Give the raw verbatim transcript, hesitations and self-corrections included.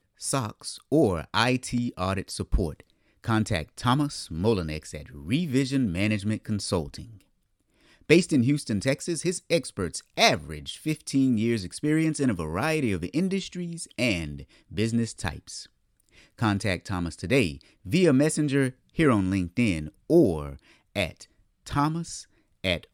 S O X, or I T audit support, contact Thomas Molinex at Revision Management Consulting. Based in Houston, Texas, his experts average fifteen years experience in a variety of industries and business types. Contact Thomas today via Messenger here on LinkedIn or at thomas at